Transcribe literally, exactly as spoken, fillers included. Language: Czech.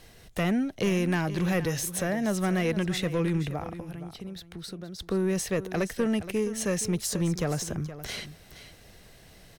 Ten i na druhé desce, nazvané jednoduše Volume dva, ohraničeným způsobem spojuje svět elektroniky se smyčcovým tělesem.